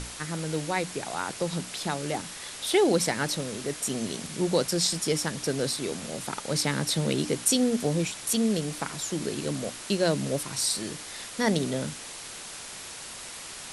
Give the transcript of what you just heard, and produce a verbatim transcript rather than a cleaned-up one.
他们的外表啊都很漂亮，所以我想要成为一个精灵。如果这世界上真的是有魔法，我想要成为一个精，我会精灵法术的一个魔一个魔法师。那你呢？